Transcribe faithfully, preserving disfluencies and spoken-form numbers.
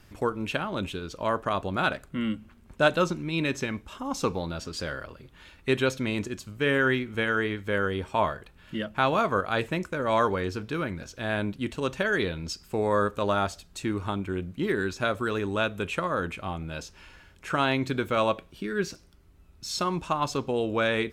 important challenges are problematic. Hmm. That doesn't mean it's impossible necessarily. It just means it's very, very, very hard. Yep. However, I think there are ways of doing this, and utilitarians for the last two hundred years have really led the charge on this, trying to develop, here's some possible way